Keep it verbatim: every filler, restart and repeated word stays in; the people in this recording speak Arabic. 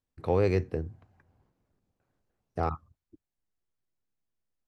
قوية جدا يعني.